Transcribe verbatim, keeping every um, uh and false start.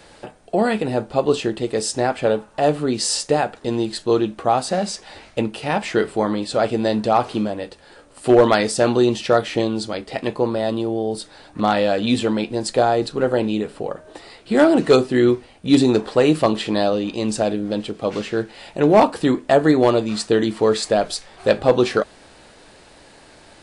Or I can have Publisher take a snapshot of every step in the exploded process and capture it for me so I can then document it for my assembly instructions, my technical manuals, my uh, user maintenance guides, whatever I need it for. Here I'm going to go through using the play functionality inside of Inventor Publisher and walk through every one of these thirty-four steps that Publisher